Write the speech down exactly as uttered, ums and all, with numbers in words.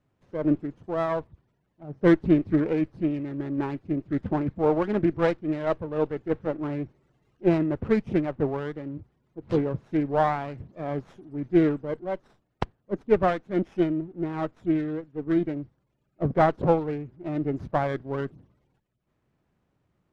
seven through twelve, uh, thirteen through eighteen, and then nineteen through twenty-four. We're going to be breaking it up a little bit differently in the preaching of the Word, and hopefully you'll see why as we do. But let's let's give our attention now to the reading of God's holy and inspired Word.